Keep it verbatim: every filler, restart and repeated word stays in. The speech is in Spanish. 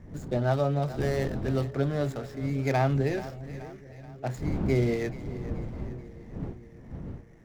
has ganado, no sé, de los premios así grandes, así que